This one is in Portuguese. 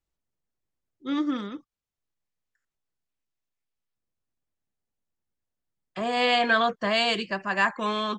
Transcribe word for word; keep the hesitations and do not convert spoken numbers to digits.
Uhum. É, na lotérica, pagar a conta.